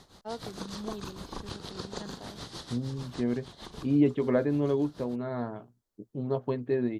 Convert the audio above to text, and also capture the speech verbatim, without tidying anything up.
que es muy delicioso, que me encanta. Mm, chévere. Y el chocolate no le gusta una, una fuente de